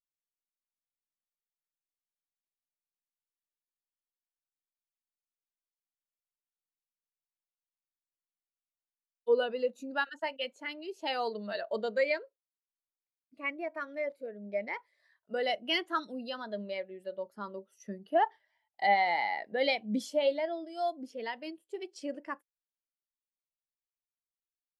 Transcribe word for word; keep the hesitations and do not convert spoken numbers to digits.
Olabilir. Çünkü ben mesela geçen gün şey oldum böyle, odadayım. Kendi yatağımda yatıyorum gene. Böyle gene tam uyuyamadığım bir evde yüzde doksan dokuz çünkü. Eee, böyle bir şeyler oluyor, bir şeyler beni tutuyor ve çığlık at